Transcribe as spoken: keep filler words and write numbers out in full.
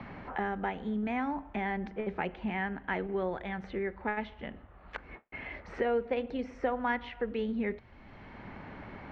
uh, by email, and if I can, I will answer your question. So thank you so much for being here.